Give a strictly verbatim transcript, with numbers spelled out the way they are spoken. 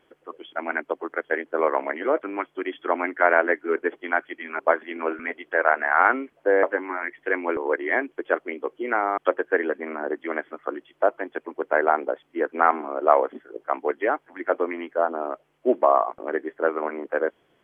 totuși rămâne în topul preferințelor românilor. Sunt mulți turiști români care aleg destinații din bazinul mediteranean. Avem extremul Orient, special cu Indochina. Toate țările din regiune sunt solicitate, începând cu Thailanda, Vietnam, Laos, Cambodgia. Republica Dominicană, Cuba înregistrează un interes